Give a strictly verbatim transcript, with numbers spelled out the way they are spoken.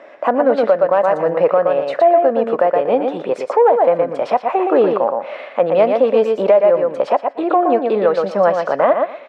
단문 오십 원과 장문 백 원의 추가 요금이 부과되는 케이비에스 쿨 에프엠 문자샵 팔구일공 아니면 케이비에스 이라디오 문자샵 일공육일로 신청하시거나